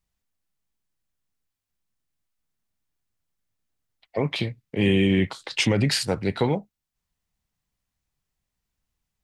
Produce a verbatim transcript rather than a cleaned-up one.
Ok. Et tu m'as dit que ça s'appelait comment?